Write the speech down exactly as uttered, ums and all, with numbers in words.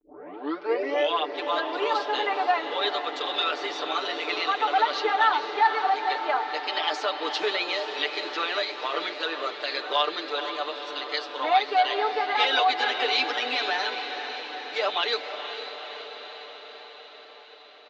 वो आपके बात दुरुस्त है, वो ये तो बच्चों को मैं वैसे ही सामान लेने के लिए निकला, लेकिन ऐसा कुछ भी नहीं है। लेकिन जो है ना, ये गवर्नमेंट का भी बनता है कि गवर्नमेंट जो है ना यहाँ पर फैसिलिटीज प्रोवाइड करे। ये लोग इतने गरीब नहीं है मैम, ये हमारी